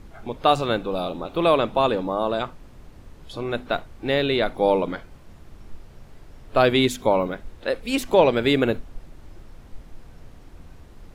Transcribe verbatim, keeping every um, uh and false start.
Mutta tasainen tulee olemaan. Tulee olemaan paljon maaleja. Sanon, että neljä kolme. Tai viisi kolme. viisi kolme viimeinen